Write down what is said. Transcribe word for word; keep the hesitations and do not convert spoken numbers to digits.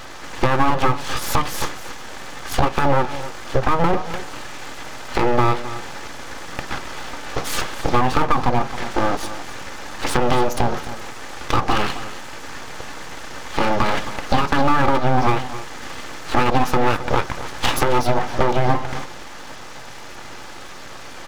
the range of six seconds of improvement in the the result of that was something to prepare. And uh, yes, I know I would use it for doing some work, but as soon as you will use it.